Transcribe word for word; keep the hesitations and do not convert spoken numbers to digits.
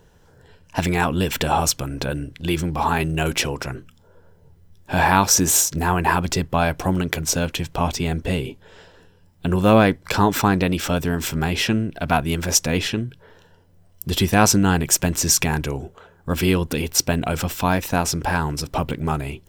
having outlived her husband and leaving behind no children. Her house is now inhabited by a prominent Conservative Party M P, and although I can't find any further information about the infestation, the two thousand nine expenses scandal revealed that he'd spent over five thousand pounds of public money